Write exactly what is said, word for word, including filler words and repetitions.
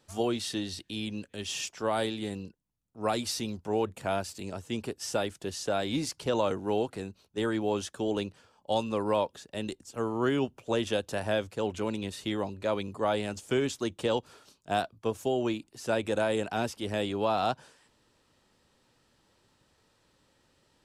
voices in Australian racing broadcasting, I think it's safe to say, is Kel O'Rourke, and there he was calling On the Rocks. And it's a real pleasure to have Kel joining us here on Going Greyhounds. Firstly, Kel, uh, before we say good day and ask you how you are,